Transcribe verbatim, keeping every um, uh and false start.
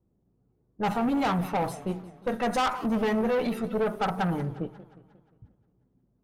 La famiglia Anfossi cerca già di vendere i futuri appartamenti.